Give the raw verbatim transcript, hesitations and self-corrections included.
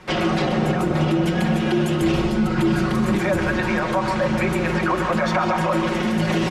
Die Pferde sind in ihren Boxen in wenigen Sekunden von der Start erfolgt.